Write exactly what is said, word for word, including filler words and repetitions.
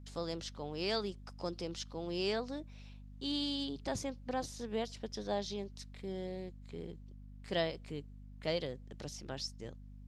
falemos com ele e que contemos com ele, e está sempre de braços abertos para toda a gente que, que, que queira aproximar-se dele.